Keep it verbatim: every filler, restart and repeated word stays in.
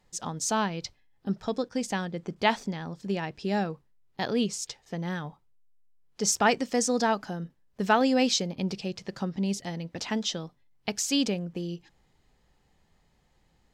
on side and publicly sounded the death knell for the I P O, at least for now. Despite the fizzled outcome, the valuation indicated the company's earning potential, exceeding the